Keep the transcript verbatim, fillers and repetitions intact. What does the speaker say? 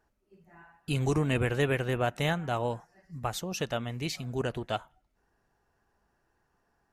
Ingurune berde-berde batean dago, basoz eta mendiz inguratuta.